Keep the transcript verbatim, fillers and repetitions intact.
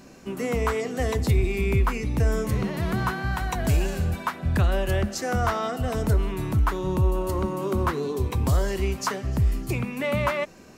జీవితం నీ కరచాలనంతో మరిచ ఇన్నే